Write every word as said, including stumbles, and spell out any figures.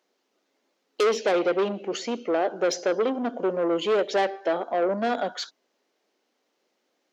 És gairebé impossible d'establir una cronologia exacta o una exclusiva.